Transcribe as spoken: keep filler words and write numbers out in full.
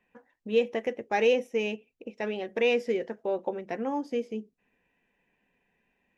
vi esta, ¿qué te parece? Está bien el precio, yo te puedo comentar, no, sí, sí.